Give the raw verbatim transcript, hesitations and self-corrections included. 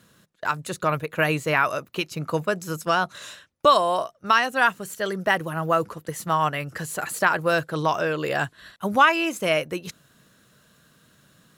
I've just gone a bit crazy out of kitchen cupboards as well. But my other half was still in bed when I woke up this morning because I started work a lot earlier. And why is it that you